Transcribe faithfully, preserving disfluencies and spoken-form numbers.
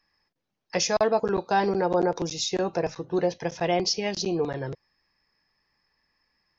Això el va col·locar en una bona posició per a futures preferències i nomenaments.